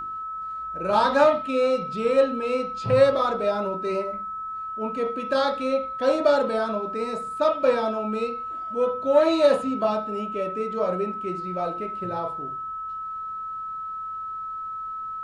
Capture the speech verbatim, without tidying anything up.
राघव के जेल में छह बार बयान होते हैं, उनके पिता के कई बार बयान होते हैं। सब बयानों में वो कोई ऐसी बात नहीं कहते जो अरविंद केजरीवाल के खिलाफ हो।